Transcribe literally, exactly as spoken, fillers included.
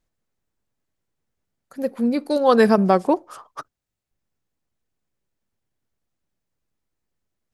근데 국립공원에 간다고?